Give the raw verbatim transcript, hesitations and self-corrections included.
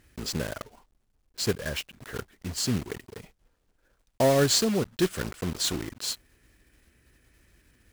now," said Ashton-Kirk insinuatingly, "are somewhat different from the Swedes."